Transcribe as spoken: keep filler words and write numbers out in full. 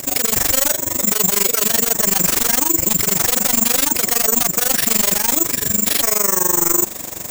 crecer desde el área comercial y crecer también que cada uno pueda generar su,